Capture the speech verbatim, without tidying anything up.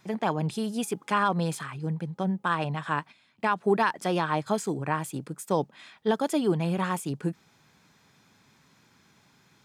ตั้งแต่วันที่ยี่สิบเก้าเมษายนเป็นต้นไปนะคะดาวพุธอะจะย้ายเข้าสู่ราศีพฤษภแล้วก็จะอยู่ในราศีพฤษ